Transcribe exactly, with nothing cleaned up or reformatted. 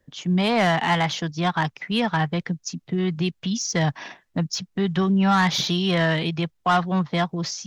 Tu mets euh, à la chaudière à cuire avec un petit peu d'épices, euh, un petit peu d'oignons hachés euh, et des poivrons verts aussi.